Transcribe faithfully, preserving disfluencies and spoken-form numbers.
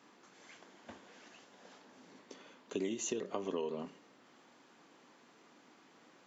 крейсер аврора